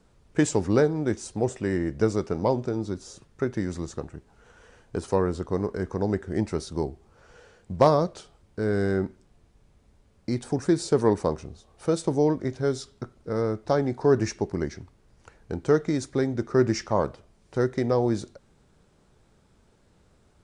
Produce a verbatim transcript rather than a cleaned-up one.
piece of land. It's mostly desert and mountains. It's a pretty useless country as far as econ economic interests go. But uh, it fulfills several functions. First of all, it has a, a tiny Kurdish population. And Turkey is playing the Kurdish card. Turkey now is